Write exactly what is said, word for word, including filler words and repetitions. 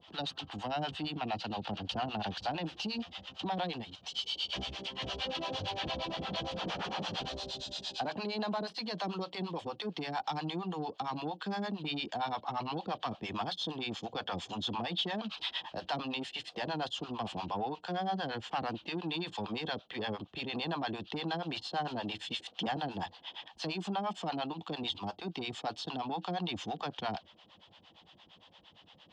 Lasitoko vavy manatsa anao faranjana araka izany amin'ity maraina ity. Araka ny nambarantsika tamin'ny lohatenim-baovao teo dia anio no amoaka ny amoaka Pabemaso ny vokatra vonjimaika tamin'ny fifidianana solombavam-bahoaka farany teo ny Vaomera-pirenena mahaleo tena misahana ny fifidianana. Tsaivina fa nanomboka ny zoma teo dia efa tsy namoaka ny vokatra